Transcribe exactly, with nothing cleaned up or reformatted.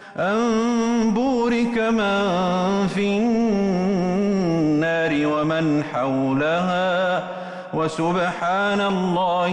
أن بورك من في النار ومن حولها وسبحان الله